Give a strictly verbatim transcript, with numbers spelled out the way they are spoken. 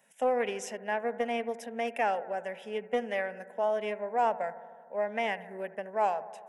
Authorities had never been able to make out whether he had been there in the quality of a robber or a man who had been robbed.